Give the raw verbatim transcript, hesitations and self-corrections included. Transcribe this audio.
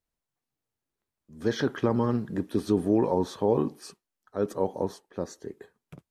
Wäscheklammern gibt es sowohl aus Holz als auch aus Plastik.